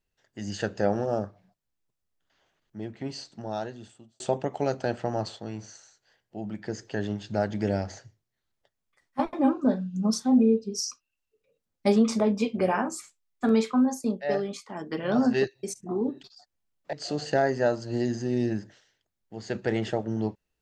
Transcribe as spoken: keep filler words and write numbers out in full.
Existe até uma, meio que um es- uma área de estudo só para coletar informações públicas que a gente dá de graça. Caramba, não sabia disso. A gente dá de graça, mas como assim? Pelo É, às Instagram, pelo vezes, Facebook? redes sociais e às vezes você preenche algum documento